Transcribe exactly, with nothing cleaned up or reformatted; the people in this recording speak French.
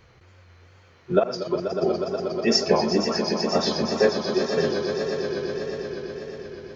Là, discard, discard,